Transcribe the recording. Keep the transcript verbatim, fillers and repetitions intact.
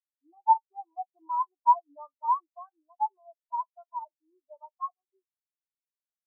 नगर के मुख्य मार्ग पर लॉकडाउन पर नगर में साफ सफाई की व्यवस्था देखी।